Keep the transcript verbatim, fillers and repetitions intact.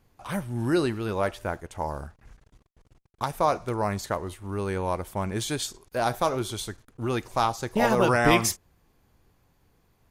I really, really liked that guitar. I thought the Ronnie Scott was really a lot of fun. It's just, I thought it was just a really classic yeah, all around. Big